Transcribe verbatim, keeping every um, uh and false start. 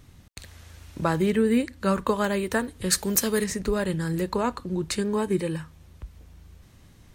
Badirudi gaurko garaietan hezkuntza berezituaren aldekoak gutxiengoa direla.